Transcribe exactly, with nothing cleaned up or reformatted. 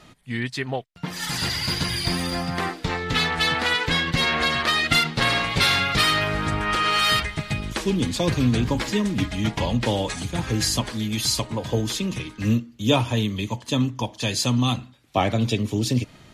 語節目。歡迎收聽美國之音粵語廣播，而家係十二月十六號星期五，而家係美國之音國際新聞。拜登政府星期